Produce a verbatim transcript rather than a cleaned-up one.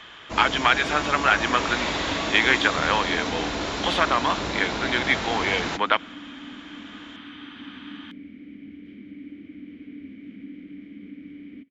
아주 많이 산 사람은 아니지만 그런 얘기가 있잖아요. 예, 뭐 허사다마, 예, 그런 얘기도 있고, 예, 뭐 나.